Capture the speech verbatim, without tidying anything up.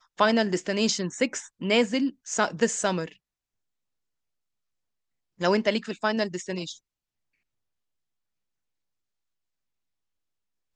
Final Destination ستة نازل this summer لو انت ليك في الفاينل ديستنيشن.